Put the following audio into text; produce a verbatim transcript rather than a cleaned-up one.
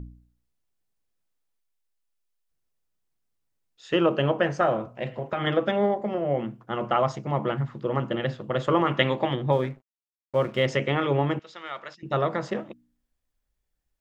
Sí, lo tengo pensado. Es, co- también lo tengo como anotado así como a planes de futuro mantener eso. Por eso lo mantengo como un hobby. Porque sé que en algún momento se me va a presentar la ocasión.